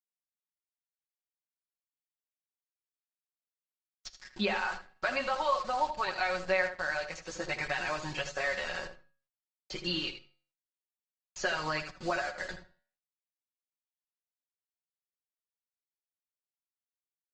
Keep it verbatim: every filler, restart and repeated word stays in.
Yeah. I mean, the whole the whole point, I was there for like a specific event. I wasn't just there to to eat. So like whatever.